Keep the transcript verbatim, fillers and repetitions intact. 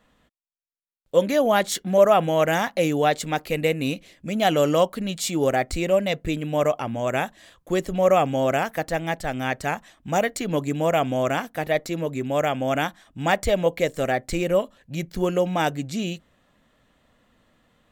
Onge wach moro amora ei wach makendeni minyalo lok ni chiwo ratiro ne piny moro amora, kweth moro amora kata ng'ato ang'ata mar timo gimoro amora kata timo gimoro amora matemo ketho ratiro gi thuolo mag ji